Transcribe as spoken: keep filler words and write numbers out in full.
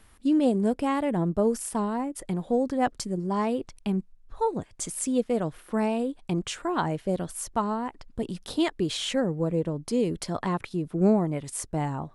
You may look at it on both sides and hold it up to the light and pull it to see if it'll fray and try if it'll spot, but you can't be sure what it'll do till after you've worn it a spell.